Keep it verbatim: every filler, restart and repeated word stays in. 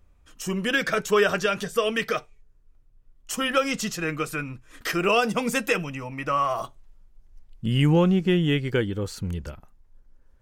준비를 갖추어야 하지 않겠사옵니까? 출병이 지체된 것은 그러한 형세 때문이옵니다. 이원익의 얘기가 이렇습니다.